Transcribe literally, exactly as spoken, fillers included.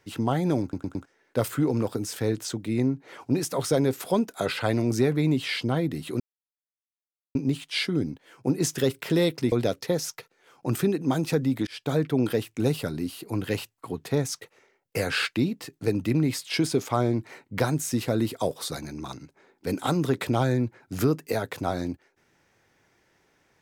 Meinung dafür, um noch ins Feld zu gehen, und ist auch seine Fronterscheinung sehr wenig schneidig und nicht schön und ist recht kläglich soldatesk und findet mancher die Gestaltung recht lächerlich und recht grotesk. Er steht, wenn demnächst Schüsse fallen, ganz sicherlich auch seinen Mann. Wenn andere knallen, wird er knallen.